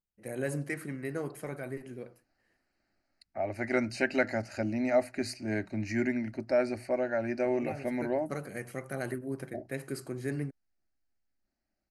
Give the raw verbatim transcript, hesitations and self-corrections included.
انت لازم تقفل من هنا وتتفرج عليه دلوقتي. على فكرة انت شكلك هتخليني افكس لكونجيورينج اللي كنت عايز اتفرج عليه ده لا على والافلام فكره، الرعب. اتفرج اتفرجت على هاري بوتر، انت تفكس كونجيننج.